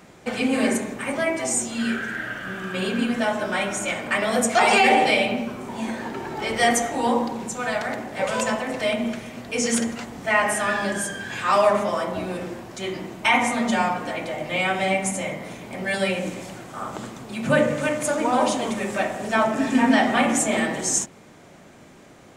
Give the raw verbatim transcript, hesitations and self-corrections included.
Anyways, I'd like to see maybe without the mic stand. I know that's kind okay. of your thing. Yeah. That's cool. It's whatever. Everyone's got their thing. It's just that song was powerful, and you did an excellent job with the dynamics and and really um, you put put some emotion into it, but without having that mic stand, just.